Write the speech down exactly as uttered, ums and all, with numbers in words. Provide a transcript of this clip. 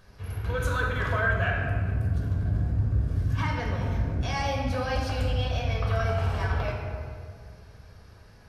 What's it like when you're firing that? Heavenly. I enjoy shooting it and enjoy being out here.